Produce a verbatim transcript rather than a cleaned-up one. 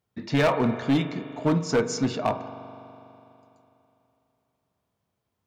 Militär und Krieg grundsätzlich ab.